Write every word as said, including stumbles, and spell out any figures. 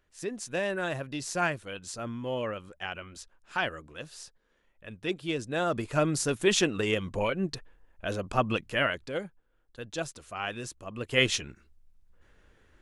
Since then I have deciphered some more of Adam's hieroglyphs, and think he has now become sufficiently important as a public character to justify this publication.